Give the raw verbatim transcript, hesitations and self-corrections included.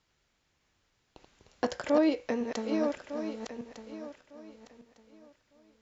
открой нтв